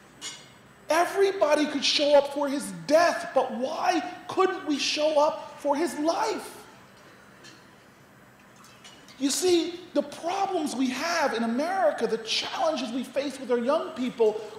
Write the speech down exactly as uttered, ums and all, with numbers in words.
Everybody could show up for his death, but why couldn't we show up for his life? You see, the problems we have in America, the challenges we face with our young people,